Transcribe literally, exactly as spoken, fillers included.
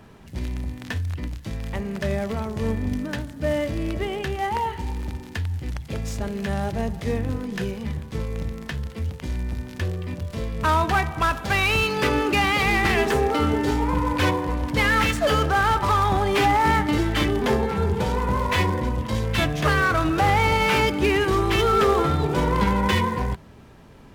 And there are rumors, baby, yeah, it's another girl, yeah. I'll work my fingers down to the bone, yeah, to try to make you